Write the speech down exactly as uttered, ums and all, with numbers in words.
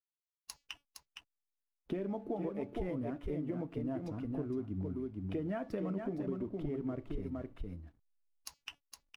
Ker mokwongo e Kenya en Jomo Kenyatta koluwe gi Moi. Kenyatta ema nokwongo bedo ker mar Kenya.